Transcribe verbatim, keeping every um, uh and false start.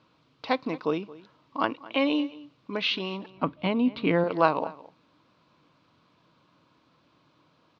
technically, on any machine of any tier level.